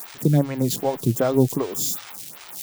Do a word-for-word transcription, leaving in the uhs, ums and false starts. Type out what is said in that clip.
fifty-nine minutes walk to Jago Close.